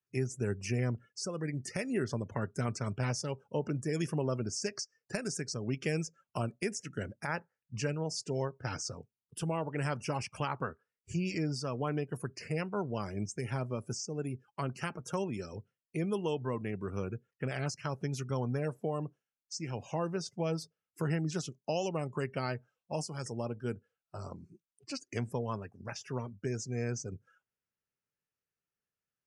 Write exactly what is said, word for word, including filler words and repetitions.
is their jam. Celebrating ten years on the park downtown Paso. Open daily from eleven to six, ten to six on weekends. On Instagram at General Store Paso. Tomorrow we're going to have Josh Clapper. He is a winemaker for Tamber Wines. They have a facility on Capitolio in the Lowbrow neighborhood. Going to ask how things are going there for him. See how harvest was for him. He's just an all-around great guy. Also has a lot of good um, just info on like restaurant business and